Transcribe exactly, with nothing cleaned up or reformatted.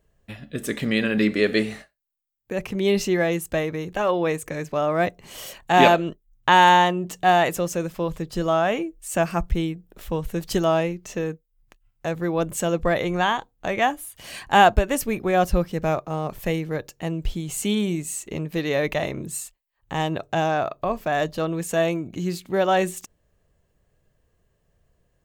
It's a community baby. A community raised baby. That always goes well, right? Um, yep. And uh, it's also the fourth of July. So happy fourth of July to everyone celebrating that, I guess. Uh, but this week we are talking about our favourite N P Cs in video games. And uh, off air, John was saying he's realised